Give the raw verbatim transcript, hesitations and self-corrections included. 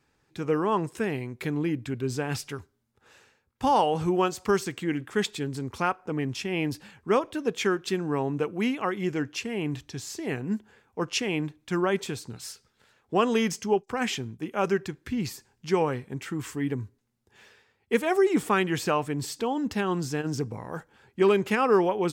to the wrong thing can lead to disaster. Paul, who once persecuted Christians and clapped them in chains, wrote to the church in Rome that we are either chained to sin or chained to righteousness. One leads to oppression, the other to peace, joy, and true freedom. If ever you find yourself in Stone Town, Zanzibar, you'll encounter what was